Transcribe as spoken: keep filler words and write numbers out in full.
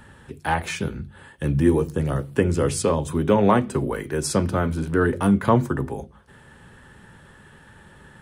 action and deal with thing our, things ourselves. We don't like to wait. It's sometimes it's very uncomfortable.